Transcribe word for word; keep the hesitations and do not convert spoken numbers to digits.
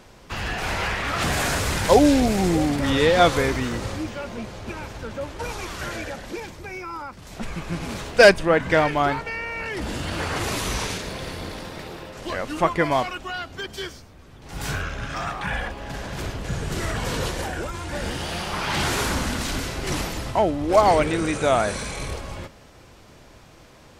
Oh yeah, baby. These ugly bastards are really starting to piss me off. That's right, Carmine. Yeah, fuck him up. Oh wow, I nearly died.